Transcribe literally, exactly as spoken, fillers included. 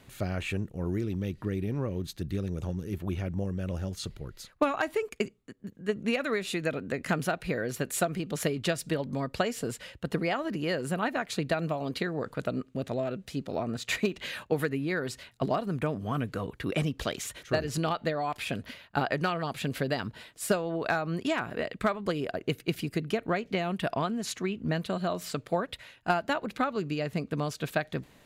fashion or really make great inroads to dealing with homelessness if we had more mental health supports. Well, I think it, the, the other issue that, that comes up here is that some people say just build more places. But the reality is, and I've actually done volunteer work with a, with a lot of people on the street over the years, a lot of them don't want to go to any place. True. That is not their option, uh, not an option for them. So, um, yeah, probably if, if you could get right down to on-the-street mental health support, uh, that would probably be, I think, the most effective